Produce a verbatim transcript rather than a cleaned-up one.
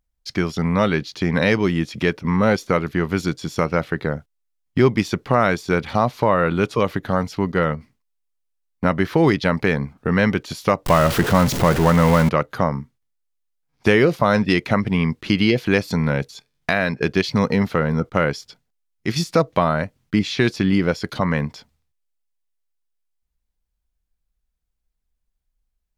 skills and knowledge to enable you to get the most out of your visit to South Africa. You'll be surprised at how far a little Afrikaans will go. Now before we jump in, remember to stop by Afrikaans Pod one oh one dot com. There you'll find the accompanying P D F lesson notes and additional info in the post. If you stop by, be sure to leave us a comment.